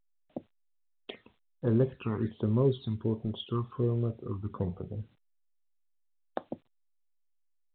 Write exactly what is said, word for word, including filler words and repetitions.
Elektra is the most important store format of the company.